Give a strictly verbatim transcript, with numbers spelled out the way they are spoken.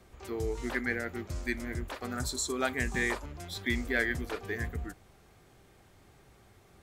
तो क्योंकि मेरा दिन में पंद्रह से सोलह घंटे स्क्रीन के आगे गुजरते हैं कंप्यूटर